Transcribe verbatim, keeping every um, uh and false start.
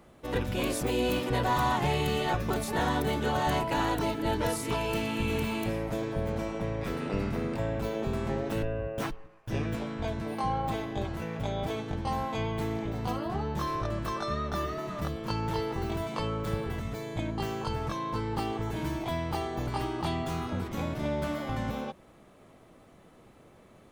Terkis mig na bahay, ang puts namin do ay kanig na lasing.